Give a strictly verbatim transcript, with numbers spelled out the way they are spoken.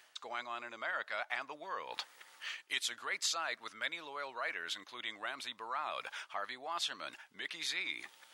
going on in America and the world. It's a great site with many loyal writers, including Ramsey Barraud, Harvey Wasserman, Mickey Z.